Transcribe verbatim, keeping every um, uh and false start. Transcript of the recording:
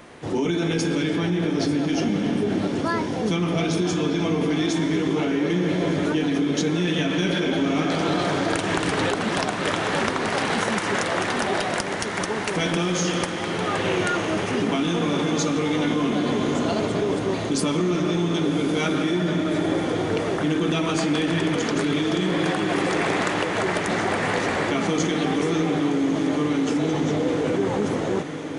Μπορείτε να είστε περήφανοι και θα συνεχίσουμε. Θέλω να ευχαριστήσω τον Δήμαρχο Φιλής, τον κύριο Κουραϊμή, για τη φιλοξενία για δεύτερη φορά. Φέτος, του Πανελλήνιου Πρωταθλήματος Ανδρών Γυναικών. Η Σταυρούλα Δήμου του Υπερφεάρχη είναι κοντά μας συνέχεια και μας υποστηρίζει, καθώς και τον πρόεδρο του